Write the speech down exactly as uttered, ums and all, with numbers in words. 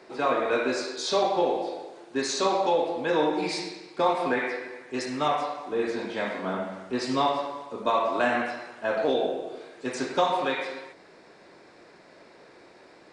I'm telling you that this so-called, this so-called Middle East conflict is not, ladies and gentlemen, is not about land at all. It's a conflict